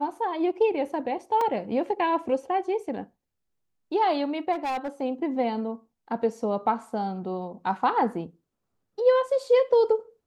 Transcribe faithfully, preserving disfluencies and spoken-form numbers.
avançar. E eu queria saber a história. E eu ficava frustradíssima. E aí eu me pegava sempre vendo a pessoa passando a fase. E eu assistia tudo.